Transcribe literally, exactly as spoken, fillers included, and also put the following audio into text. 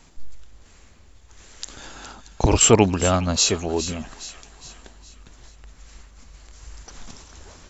курс рубля на сегодня